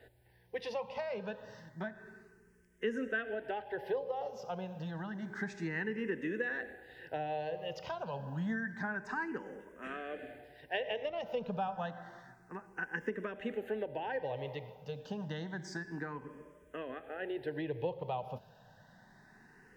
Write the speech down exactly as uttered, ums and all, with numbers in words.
which is okay, but but isn't that what Doctor Phil does? I mean, do you really need Christianity to do that? Uh, it's kind of a weird kind of title. Um, and, and then I think about like, I think about people from the Bible. I mean, did, did King David sit and go, oh, I need to read a book about